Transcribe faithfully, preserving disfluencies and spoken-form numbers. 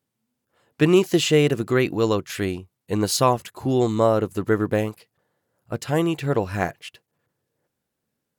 Beneath the shade of a great willow tree, in the soft, cool mud of the riverbank, a tiny turtle hatched.